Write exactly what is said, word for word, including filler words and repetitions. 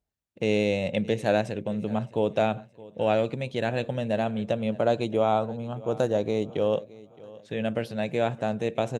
eh, empezar a hacer con tu mascota o algo que me quieras recomendar a mí también para que yo haga con mi mascota, ya que yo soy una persona que bastante pasa